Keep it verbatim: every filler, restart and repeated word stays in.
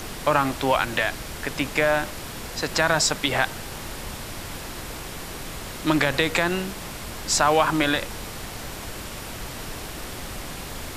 orang tua Anda ketika secara sepihak menggadaikan sawah milik